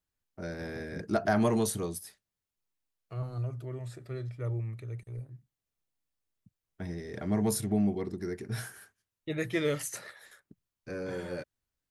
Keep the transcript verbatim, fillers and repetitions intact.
آه لا، اعمار مصر قصدي. اه انا قلت برضه نص ايطاليا دي تلعب ام كده كده يعني. آه اعمار مصر بوم برضو كده كده. كده كده يا اسطى. آه